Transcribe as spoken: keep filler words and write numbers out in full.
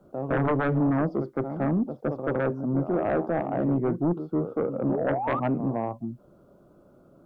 Darüber hinaus ist bekannt, dass bereits im Mittelalter einige Gutshöfe im Ort vorhanden waren.